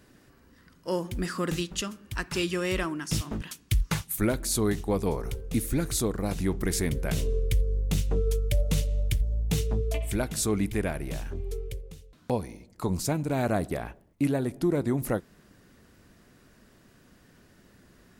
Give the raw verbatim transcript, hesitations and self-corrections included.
O, mejor dicho, aquello era una sombra. Flaxo Ecuador y Flaxo Radio presentan Flaxo Literaria. Hoy con Sandra Araya y la lectura de un fragmento.